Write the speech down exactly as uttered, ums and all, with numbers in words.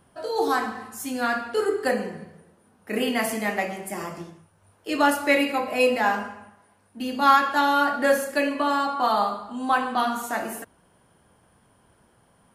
Tuhan singa turken kerina sinan lagi jadi. Ibas perikop enda di bata desken bapa man bangsa Israel.